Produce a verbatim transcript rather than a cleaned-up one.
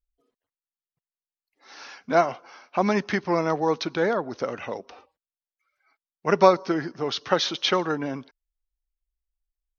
Now, how many people in our world today are without hope? What about the, those precious children in